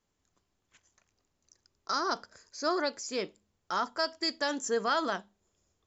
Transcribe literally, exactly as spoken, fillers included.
ак сорок семь ах как ты танцевала